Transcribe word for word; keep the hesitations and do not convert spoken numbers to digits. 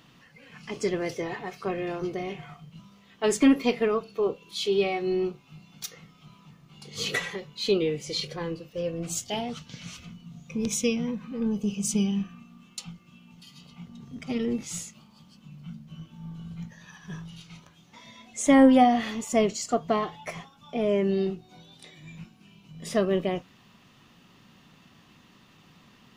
I don't know whether I've got her on there. I was going to pick her up, but she um she, she knew, so she climbed up here instead. Can you see her? I don't know whether you can see her. Okay, Luce. So yeah, so I've just got back. Um, so we'll go.